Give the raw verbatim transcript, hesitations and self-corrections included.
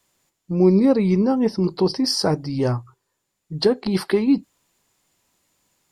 Munir yenna i tmeṭṭut-is Seɛdiya: Jack yefka-iyi-d